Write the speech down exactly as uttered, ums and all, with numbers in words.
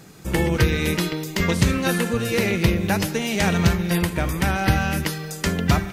Ore Osinga Zuguriye Ndaste Yalaman Kama